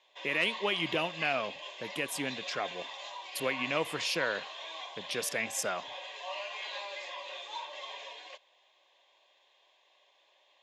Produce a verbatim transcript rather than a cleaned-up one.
It ain't what you don't know that gets you into trouble. It's what you know for sure that just ain't so.